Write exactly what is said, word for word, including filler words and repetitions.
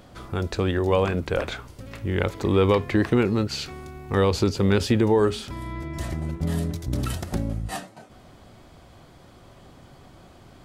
until you're well in debt. You have to live up to your commitments, or else it's a messy divorce.